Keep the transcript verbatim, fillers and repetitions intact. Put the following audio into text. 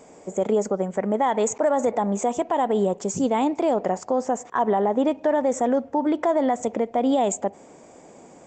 de riesgo de enfermedades, pruebas de tamizaje para V I H SIDA, entre otras cosas. Habla la directora de Salud Pública de la Secretaría Estatal